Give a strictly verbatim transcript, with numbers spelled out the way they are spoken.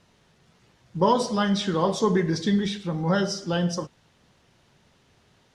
Bowes lines should also be distinguished from Mohs lines of